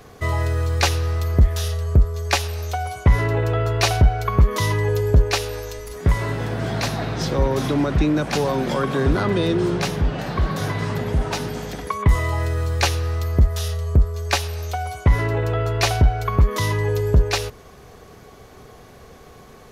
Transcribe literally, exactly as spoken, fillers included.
So, dumating na po ang order namin.